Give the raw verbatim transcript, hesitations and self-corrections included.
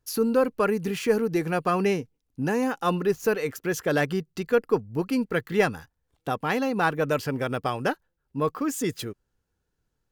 सुन्दर परिदृश्यहरू देख्न पाउने नयाँ 'अमृतसर एक्सप्रेस'का लागि टिकटको बुकिङ प्रक्रियामा तपाईँलाई मार्गदर्शन गर्न पाउँदा म खुसी छु।